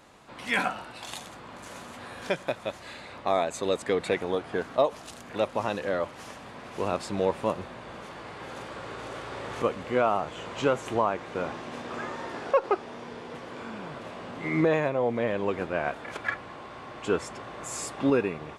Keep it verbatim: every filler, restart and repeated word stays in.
Gosh. All right, so let's go take a look here. Oh, left behind the arrow. We'll have some more fun. But gosh, just like that. Man, oh man, look at that. Just splitting.